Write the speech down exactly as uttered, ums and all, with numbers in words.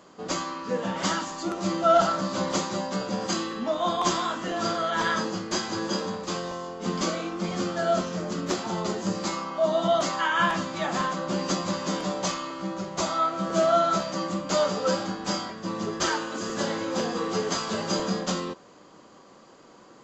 Did I ask too much? More than life. You gave me nothing, now it's all I got. One love, but we're not the same.